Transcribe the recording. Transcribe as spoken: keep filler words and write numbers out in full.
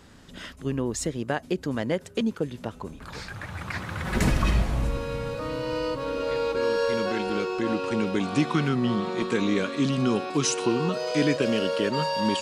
Bruno Seriba est aux manettes et Nicole Duparc au micro. Le prix Nobel d'économie est allé à Elinor Ostrom. Elle est américaine, mais